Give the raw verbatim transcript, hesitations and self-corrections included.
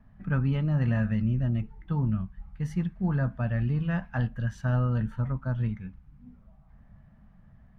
Proviene de la avenida Neptuno, que circula paralela al trazado del ferrocarril.